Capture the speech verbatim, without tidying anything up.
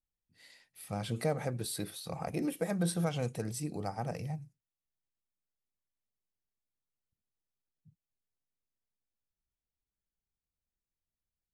فعشان كده بحب الصيف الصراحة. أكيد مش بحب الصيف عشان التلزيق والعرق يعني.